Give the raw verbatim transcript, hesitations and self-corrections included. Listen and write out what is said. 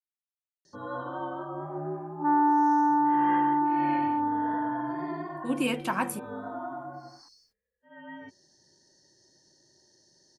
蝴蝶炸鸡。